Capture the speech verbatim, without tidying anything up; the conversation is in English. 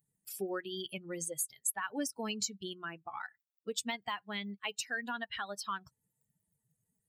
forty in resistance. That was going to be my bar, which meant that when I turned on a Peloton,